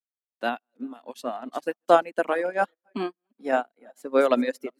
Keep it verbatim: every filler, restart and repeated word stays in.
että mä osaan asettaa niitä rajoja. Mm. Ja, ja se voi olla myös